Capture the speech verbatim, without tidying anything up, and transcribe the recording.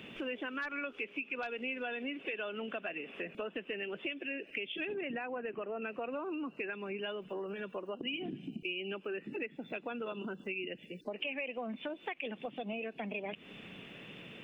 Eso de llamarlo que sí que va a venir, va a venir, pero nunca aparece. Entonces tenemos siempre que llueve el agua de cordón a cordón, nos quedamos aislados por lo menos por dos días y no puede ser eso. O sea, ¿cuándo vamos a seguir así? Porque es vergonzosa que los Pozos Negros están rebasados.